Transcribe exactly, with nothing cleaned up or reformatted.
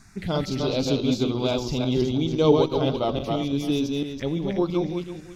concerts at S O Bs over the last ten years. We know what kind of opportunity this is, and we've been working